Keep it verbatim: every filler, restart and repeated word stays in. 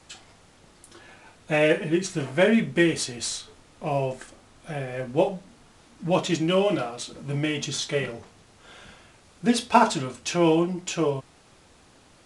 Uh, and it's the very basis of uh, what, what is known as the major scale. This pattern of tone, tone,